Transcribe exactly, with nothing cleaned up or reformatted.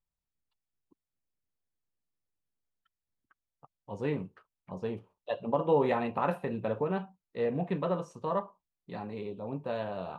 عظيم. عظيم. برضه يعني انت عارف في البلكونه، آه، ممكن بدل الستاره، يعني لو انت